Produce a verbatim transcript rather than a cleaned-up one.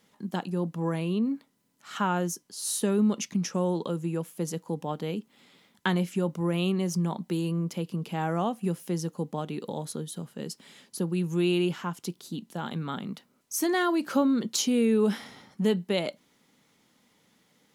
that your brain has so much control over your physical body. And if your brain is not being taken care of, your physical body also suffers. So we really have to keep that in mind. So now we come to the bit